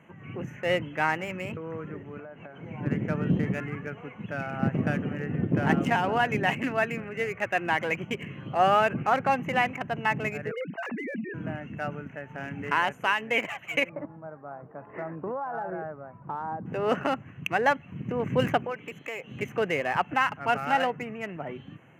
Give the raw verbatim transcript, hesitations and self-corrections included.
उस गाने में तो जो बोला था, अरे क्या बोलते गली का कुत्ता शर्ट मेरे जूता। अच्छा वो वाली लाइन वाली मुझे भी खतरनाक लगी। और और कौन सी लाइन खतरनाक लगी तुझे? क्या बोलता है सांडे? हाँ सांडे मर भाई कसम वो वाला है भाई। हाँ तो मतलब तू फुल सपोर्ट किसके किसको दे रहा है? अपना पर्सनल ओपिनियन भाई।